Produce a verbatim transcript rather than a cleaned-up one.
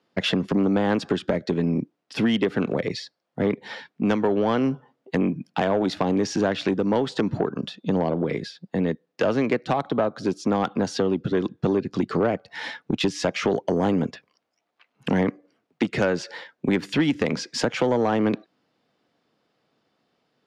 action from the man's perspective in three different ways, right? Number one, and I always find this is actually the most important in a lot of ways, and it doesn't get talked about because it's not necessarily polit- politically correct, which is sexual alignment, right? Because we have three things: sexual alignment,